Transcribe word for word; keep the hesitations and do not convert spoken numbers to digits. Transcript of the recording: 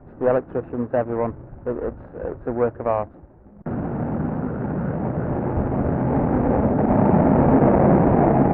the electricians, everyone. It, it's, it's a work of art.